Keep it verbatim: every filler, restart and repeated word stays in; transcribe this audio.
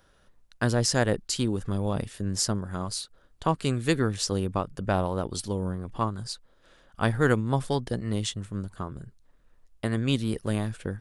As I sat at tea with my wife in the summer house, talking vigorously about the battle that was lowering upon us, I heard a muffled detonation from the common, and immediately after,